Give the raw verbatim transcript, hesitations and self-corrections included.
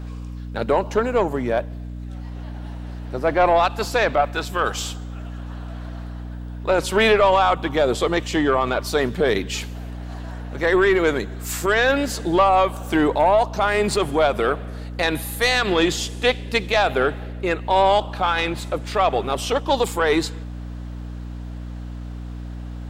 Now don't turn it over yet, because I got a lot to say about this verse. Let's read it all out together, so make sure you're on that same page. Okay, read it with me. Friends love through all kinds of weather, and families stick together in all kinds of trouble. Now circle the phrase